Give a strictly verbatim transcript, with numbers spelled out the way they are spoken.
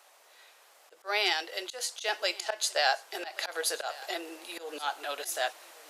the brand and just gently touch that, and that covers it up, and you'll not notice that